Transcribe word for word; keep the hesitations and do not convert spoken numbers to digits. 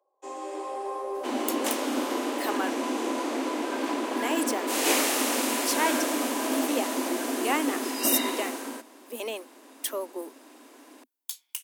Kamaru, Niger, Chad, Libya, Ghana, Sudan, Benin, Togo.